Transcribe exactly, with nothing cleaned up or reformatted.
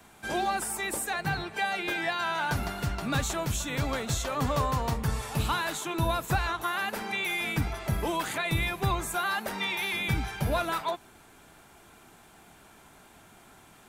وصي السنة الجاية ما شوفش وشهم، حاشوا الوفاء عني وخيبوا ظني ولا